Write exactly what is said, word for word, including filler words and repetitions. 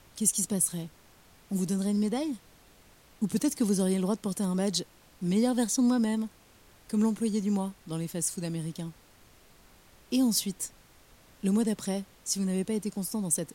Qu'est-ce qui se passerait? On vous donnerait une médaille? Ou peut-être que vous auriez le droit de porter un badge « meilleure version de moi-même », comme l'employé du mois dans les fast-food américains. Et ensuite, le mois d'après, si vous n'avez pas été constant dans cette